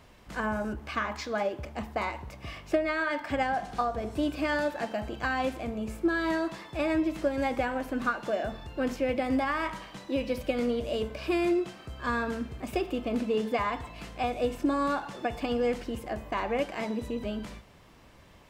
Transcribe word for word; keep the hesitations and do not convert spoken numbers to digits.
um, patch-like effect. So now I've cut out all the details. I've got the eyes and the smile, and I'm just gluing that down with some hot glue. Once you're done that, you're just gonna need a pin, um, a safety pin to be exact, and a small rectangular piece of fabric. I'm just using